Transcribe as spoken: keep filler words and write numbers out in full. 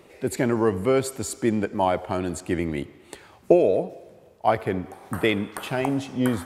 that's going to reverse the spin that my opponent's giving me. Or I can then change, use